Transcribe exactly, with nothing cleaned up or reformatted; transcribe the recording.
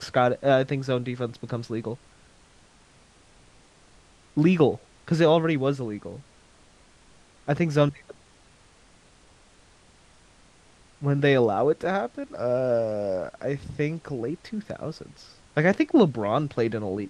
Scott, uh, I think zone defense becomes legal. Legal, because it already was illegal. I think zone defense, when they allow it to happen, uh, I think late two thousands. Like I think LeBron played in elite